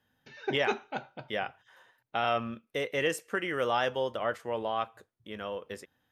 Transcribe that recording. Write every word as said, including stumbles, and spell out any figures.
Yeah, yeah. Um, it, it is pretty reliable. The Arch Warlock, you know, is